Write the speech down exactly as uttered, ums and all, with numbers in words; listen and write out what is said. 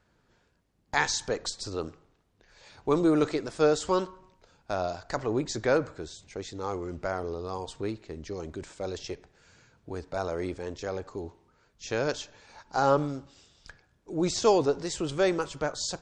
aspects to them. When we were looking at the first one uh, a couple of weeks ago, because Tracy and I were in Barrow last week enjoying good fellowship with Ballard Evangelical Church, um, we saw that this was very much about